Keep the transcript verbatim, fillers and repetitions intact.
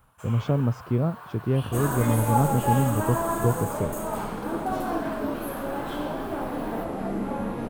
למשל מזכירה שתהיה אחראית גם על הזנת נתונים בתוך דוח אקסל.